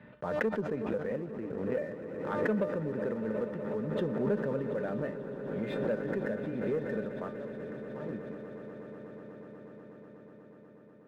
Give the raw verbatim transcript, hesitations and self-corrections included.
பக்கத்து சைட்ல வேலை செய்யறவங்க அக்கம் பக்கம் இருக்கிறவங்களை பத்தி கொஞ்சம் கூட கவலைப்படாம இஷ்டத்துக்கு கத்திக்கிட்டே இருக்கிறத பார்த்து